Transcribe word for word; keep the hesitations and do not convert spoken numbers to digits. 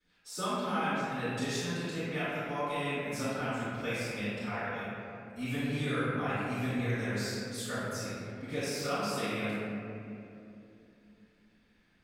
Sometimes in addition to taking me out of the ball game and sometimes replacing it entirely. Even here, like even here, there's discrepancy because some stadiums